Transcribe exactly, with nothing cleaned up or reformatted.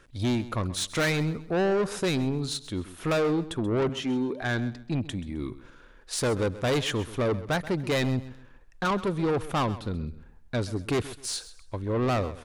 Ye constrain all things to flow towards you and into you, so that they shall flow back again out of your fountain as the gifts of your love.